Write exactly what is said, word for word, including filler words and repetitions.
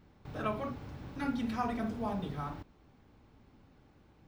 แต่เราก็นั่งกินข้าวด้วยกันทุกวันนี่ครับ